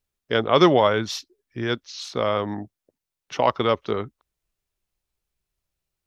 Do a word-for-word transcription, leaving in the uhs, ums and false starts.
And otherwise, it's um, chalk it up to